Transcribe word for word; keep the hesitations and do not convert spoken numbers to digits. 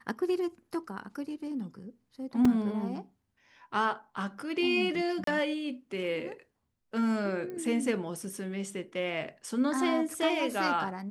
アクリルとかアクリル絵の具、それとうも油絵ん。あ、アクがいいリルですかね。がいいっうんて、ううん、先生ん。もおすすめしてて、そのああ、先使いや生が、すいから